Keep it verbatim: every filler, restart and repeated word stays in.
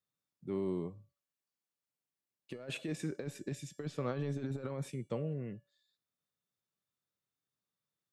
Do... Que eu acho que esses, esses esses personagens, eles eram, assim, tão...